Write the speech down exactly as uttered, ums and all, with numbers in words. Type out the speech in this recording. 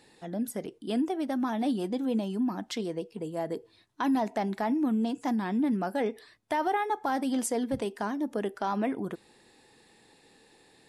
சரி, எந்த விதமான எதிர்வினையும் மாற்றியதை கிடையாது. ஆனால் தன் கண் முன்னே தன் அண்ணன் மகள் தவறான பாதையில் செல்வதை காண பொறுக்காமல் ஒரு